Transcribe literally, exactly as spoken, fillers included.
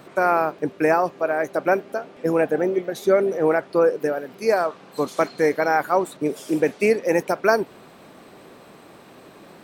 empleados para esta planta. Es una tremenda inversión, es un acto de, de valentía por parte de Canada House invertir en esta planta.